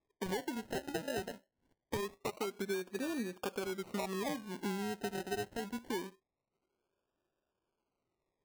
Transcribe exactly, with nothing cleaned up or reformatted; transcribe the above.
Вот и это. То есть такой период времени, в который весьма многие имеют возрастных детей.